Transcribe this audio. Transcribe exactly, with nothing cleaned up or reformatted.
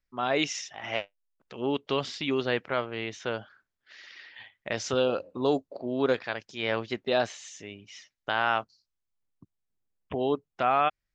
Mas é, tô, tô ansioso aí pra ver essa, essa loucura, cara, que é o G T A seis. Tá, pô, tá.